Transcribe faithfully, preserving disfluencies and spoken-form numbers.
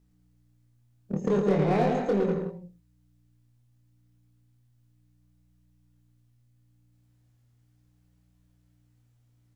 Extraterrestre?